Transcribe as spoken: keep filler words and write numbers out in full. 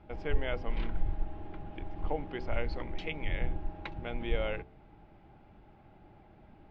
Jag ser mer som kompisar som hänger, men vi gör